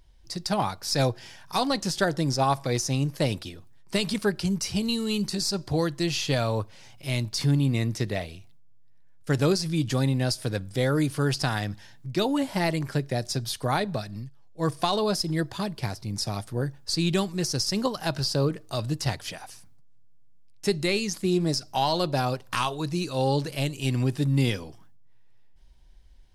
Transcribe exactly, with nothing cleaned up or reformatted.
to talk. So I would like to start things off by saying thank you. Thank you for continuing to support this show and tuning in today. For those of you joining us for the very first time, go ahead and click that subscribe button or follow us in your podcasting software so you don't miss a single episode of The Tech Chef. Today's theme is all about out with the old and in with the new.